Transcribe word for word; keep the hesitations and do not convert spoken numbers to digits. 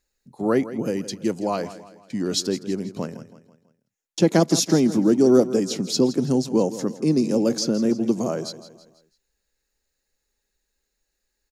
Great way to give life to your estate giving plan. Check out the stream for regular updates from Silicon Hills Wealth from any Alexa-enabled device.